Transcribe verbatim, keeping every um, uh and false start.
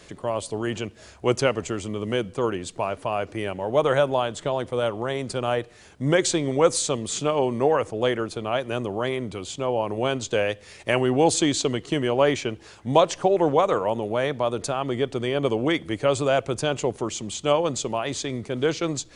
across the region with temperatures into the mid thirties by five p m Our weather headlines calling for that rain tonight, mixing with some snow north later tonight, and then the rain to snow on Wednesday. And we will see some accumulation. Much colder weather on the way by the time we get to the end of the week because of that potential for some snow and some icing conditions.